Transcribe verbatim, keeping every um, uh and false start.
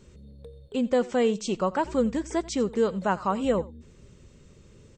Interface chỉ có các phương thức rất trừu tượng và khó hiểu.